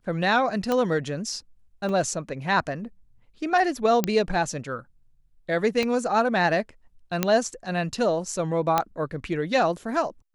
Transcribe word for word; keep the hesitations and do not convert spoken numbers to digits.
From now until emergence, unless something happened, he might as well be a passenger. Everything was automatic, unless and until some robot or computer yelled for help.